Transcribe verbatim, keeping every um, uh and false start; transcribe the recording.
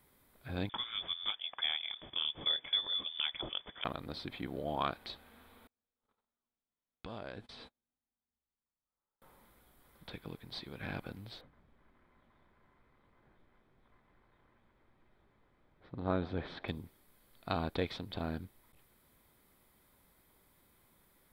I think on this if you want, but we'll take a look and see what happens. Sometimes this can uh, take some time.